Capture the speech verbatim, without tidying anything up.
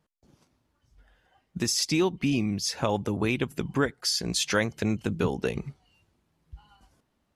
The steel beams held the weight of the bricks and strengthened the building.